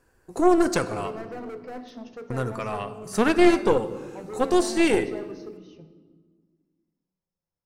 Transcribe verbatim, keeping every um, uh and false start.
こうなっちゃうからなるから、それでいうと今年